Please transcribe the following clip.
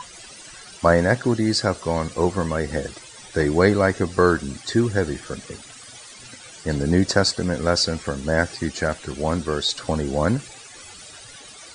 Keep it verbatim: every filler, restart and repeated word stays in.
My iniquities have gone over my head. They weigh like a burden too heavy for me. In the New Testament lesson from Matthew chapter one, verse twenty-one,